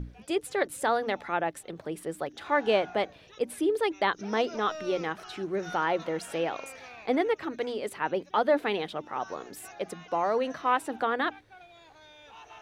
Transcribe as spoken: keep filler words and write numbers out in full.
did start selling their products in places like Target, but it seems like that might not be enough to revive their sales. And then the company is having other financial problems. Its borrowing costs have gone up.